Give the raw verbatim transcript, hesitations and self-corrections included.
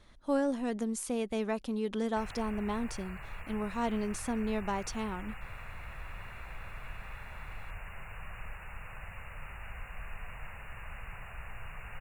Hoyle heard them say they reckon you'd lit off down the mountain and were hiding in some nearby town.